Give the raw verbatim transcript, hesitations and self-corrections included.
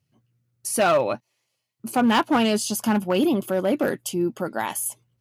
So from that point, it was just kind of waiting for labor to progress.